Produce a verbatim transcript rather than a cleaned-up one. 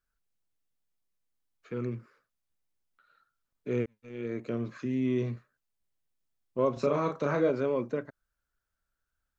فيلم. إيه إيه كان في. هو بصراحة أكتر حاجة زي ما قلت لك